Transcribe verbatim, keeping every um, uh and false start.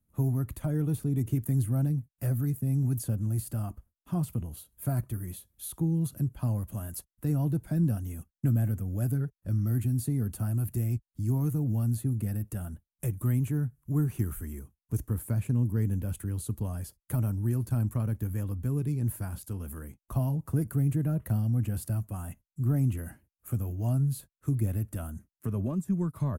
who worked tirelessly to keep things running, everything would suddenly stop. Hospitals, factories, schools, and power plants, they all depend on you. No matter the weather, emergency, or time of day, you're the ones who get it done. At Grainger, we're here for you. With professional-grade industrial supplies, count on real-time product availability and fast delivery. Call, click Grainger dot com, or just stop by. Grainger, for the ones who get it done. For the ones who work hard